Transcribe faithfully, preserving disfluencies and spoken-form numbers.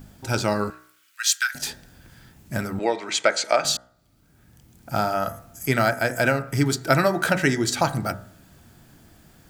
has our respect, and the world respects us. Uh, you know, I, I don't. He was. I don't know what country he was talking about.